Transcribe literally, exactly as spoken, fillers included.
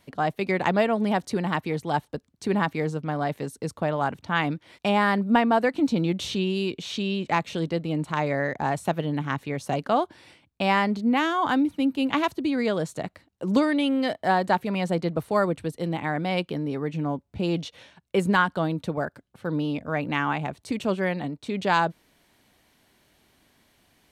I figured I might only have two and a half years left, but two and a half years of my life is is quite a lot of time. And my mother continued. She she actually did the entire uh, seven and a half year cycle. And now I'm thinking I have to be realistic. Learning uh, Daf Yomi as I did before, which was in the Aramaic, in the original page, is not going to work for me right now. I have two children and two jobs.